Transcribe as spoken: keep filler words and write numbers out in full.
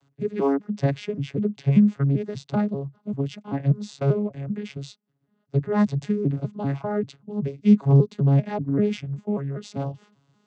Your protection should obtain for me this title, of which I am so ambitious. The gratitude of my heart will be equal to my admiration for yourself.